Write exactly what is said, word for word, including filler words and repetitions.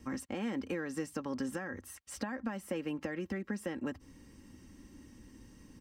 and irresistible desserts. Start by saving thirty-three percent with